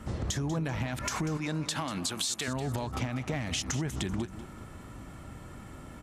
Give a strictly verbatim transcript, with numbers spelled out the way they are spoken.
Two and a half trillion tons of sterile volcanic ash drifted with